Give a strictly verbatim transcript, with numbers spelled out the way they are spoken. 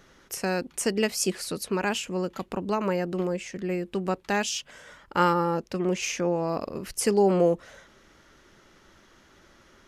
Це, це для всіх соцмереж велика проблема. Я думаю, що для Ютуба теж, а, тому що в цілому